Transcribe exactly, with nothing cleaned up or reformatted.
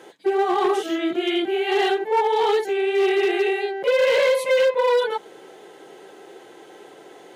有时一念过境，一去不能。